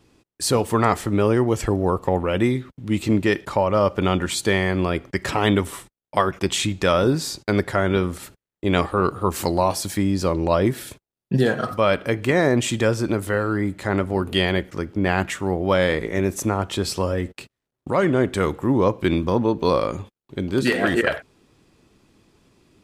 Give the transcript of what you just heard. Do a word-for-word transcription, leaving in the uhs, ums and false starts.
So if we're not familiar with her work already, we can get caught up and understand like the kind of art that she does and the kind of, you know, her, her philosophies on life. Yeah. But again, she does it in a very kind of organic, like natural way. And it's not just like, Rai Naito grew up in blah, blah, blah. In this yeah, yeah.